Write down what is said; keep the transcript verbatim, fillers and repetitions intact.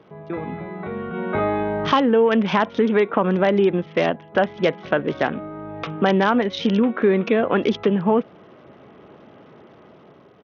Hallo und herzlich willkommen bei Lebenswert, das Jetzt versichern. Mein Name ist Shilou Könke und ich bin Host